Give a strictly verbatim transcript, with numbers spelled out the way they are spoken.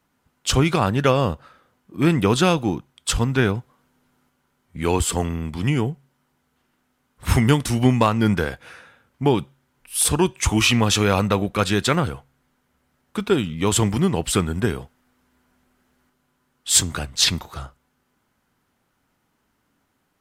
저희가 아니라 웬 여자하고 전데요. 여성분이요? 분명 두 분 맞는데 뭐 서로 조심하셔야 한다고까지 했잖아요. 그때 여성분은 없었는데요. 순간 친구가